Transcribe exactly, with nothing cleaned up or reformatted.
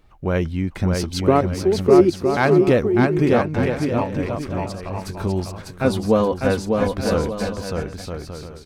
where you can where subscribe, you can subscribe, subscribe and get weekly updates, updates, updates, articles, as well as well episodes. episodes.